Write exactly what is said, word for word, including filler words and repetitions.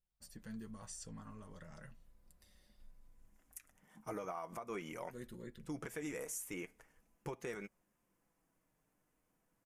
Stipendio basso ma non lavorare. Allora, vado io. Vai tu, vai tu. Tu preferiresti poter